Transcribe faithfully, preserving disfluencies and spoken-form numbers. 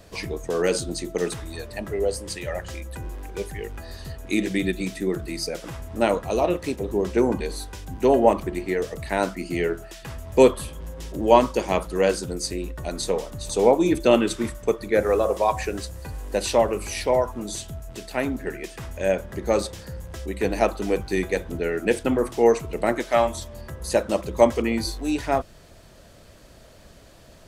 You go for a residency, whether it's be a temporary residency or actually to live here, either be the D two or the D seven. Now, a lot of people who are doing this don't want to be here or can't be here, but want to have the residency and so on. So what we've done is we've put together a lot of options that sort of shortens the time period, uh, because we can help them with the, getting their N I F number, of course, with their bank accounts, setting up the companies. We have